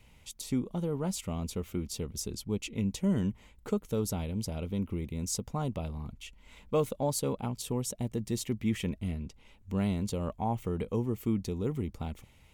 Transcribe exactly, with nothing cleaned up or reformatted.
to other restaurants or food services, which in turn cook those items out of ingredients supplied by Launch. Both also outsource at the distribution end. Brands are offered over food delivery platforms